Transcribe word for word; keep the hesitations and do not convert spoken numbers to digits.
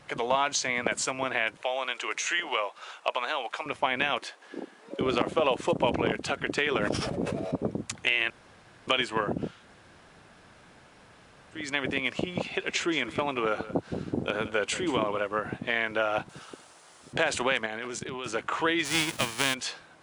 at the lodge saying that someone had fallen into a tree well up on the hill. We'll come to find out it was our fellow football player, Tucker Taylor, and buddies were freezing everything, and he hit a tree and fell into a, a, the tree well or whatever, and uh, passed away, man. It was, it was a crazy event.